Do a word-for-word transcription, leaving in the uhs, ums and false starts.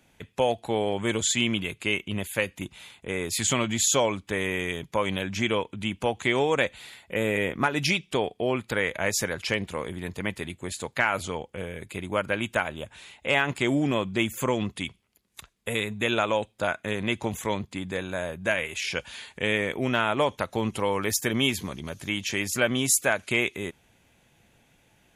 poco verosimile che in effetti eh, si sono dissolte poi nel giro di poche ore, eh, ma l'Egitto, oltre a essere al centro evidentemente di questo caso eh, che riguarda l'Italia, è anche uno dei fronti eh, della lotta eh, nei confronti del Daesh, eh, una lotta contro l'estremismo di matrice islamista che eh,